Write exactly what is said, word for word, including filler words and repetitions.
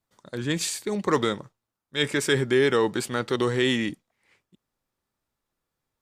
a gente tem um problema. Meio que esse herdeiro, esse método rei